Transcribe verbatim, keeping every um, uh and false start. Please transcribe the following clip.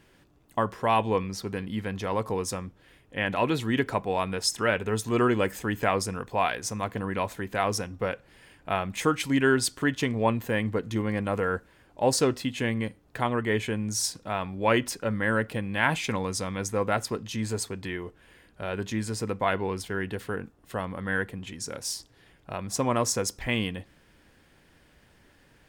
are problems within evangelicalism. And I'll just read a couple on this thread. There's literally like three thousand replies. I'm not going to read all three thousand, but um, church leaders preaching one thing but doing another. Also teaching congregations um, white American nationalism as though that's what Jesus would do. Uh, the Jesus of the Bible is very different from American Jesus. Um, someone else says pain.